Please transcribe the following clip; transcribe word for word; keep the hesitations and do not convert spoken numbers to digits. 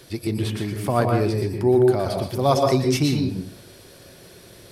industry, five years in broadcasting. For the last eighteen,